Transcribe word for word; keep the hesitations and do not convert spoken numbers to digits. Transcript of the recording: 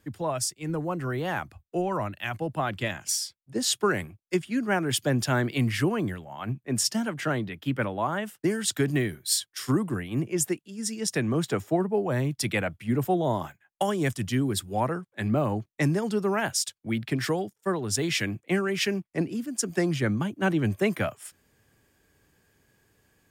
Plus in the Wondery app or on Apple Podcasts. This spring, if you'd rather spend time enjoying your lawn instead of trying to keep it alive, there's good news. TruGreen is the easiest and most affordable way to get a beautiful lawn. All you have to do is water and mow, and they'll do the rest. Weed control, fertilization, aeration, and even some things you might not even think of.